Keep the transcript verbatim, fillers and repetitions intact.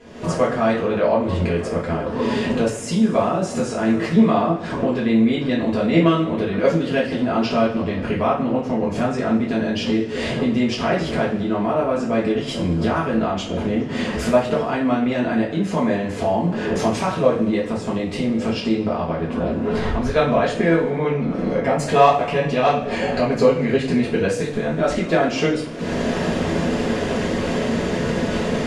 oder der ordentlichen Gerichtsbarkeit. Das Ziel war es, dass ein Klima unter den Medienunternehmern, unter den öffentlich-rechtlichen Anstalten und den privaten Rundfunk- und Fernsehanbietern entsteht, in dem Streitigkeiten, die normalerweise bei Gerichten Jahre in Anspruch nehmen, vielleicht doch einmal mehr in einer informellen Form von Fachleuten, die etwas von den Themen verstehen, bearbeitet werden. Haben Sie da ein Beispiel, wo man ganz klar erkennt, ja, damit sollten Gerichte nicht belästigt werden? Ja, es gibt ja ein schönes